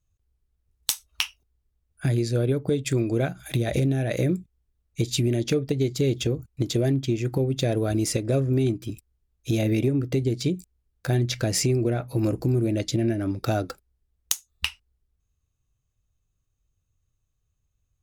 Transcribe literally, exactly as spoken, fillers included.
Aheizooba ry'okwecungura rya N R M, ekibiina ky'obutegyeki ekyo nikiba nikiijuka obu kyarwaniise gavumenti eyaba eri omu butegyeki kandi kikasingura omu rukumi rwenda kinaana na mukaaga.